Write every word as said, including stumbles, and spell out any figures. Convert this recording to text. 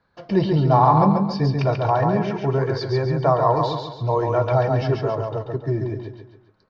Die Namen sind lateinisch oder es werden daraus neulateinische Wörter gebildet.